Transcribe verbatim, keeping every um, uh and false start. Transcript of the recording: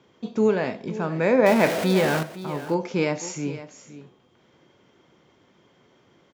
me too leh if I'm very very happy ah I'll go K_F_C